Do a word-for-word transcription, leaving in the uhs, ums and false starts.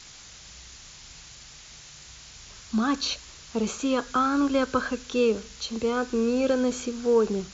матч россия англия по хоккею чемпионат мира на сегодня